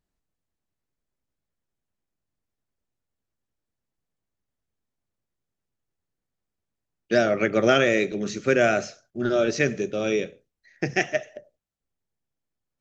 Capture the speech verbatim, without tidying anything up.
Claro, recordar eh, como si fueras un adolescente todavía.